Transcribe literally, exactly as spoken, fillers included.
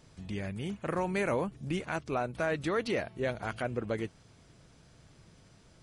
Diani Romero di Atlanta, Georgia, yang akan berbagi